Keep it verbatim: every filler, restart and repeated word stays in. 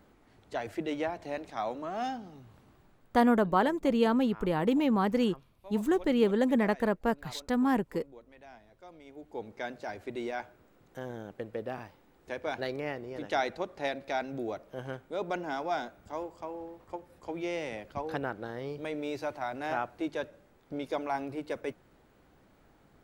จ่ายฟิดยะแทนเขามั้งதன்னோட பலம் தெரியாம இப்படி அடிமை மாதிரி இவ்ளோ பெரிய விலங்கு நடக்கறப்ப கஷ்டமா இருக்குก็มีฮุกมการจ่ายฟิดยะอ่าเป็นไปได้ใช่ป่ะในแง่นี้จ่ายทดแทนการบวชแล้วปัญหาว่าเขาเขาเขาเขาแย่เขาขนาดไหนไม่มีสถานะที่จะมีกำลังที่จะไป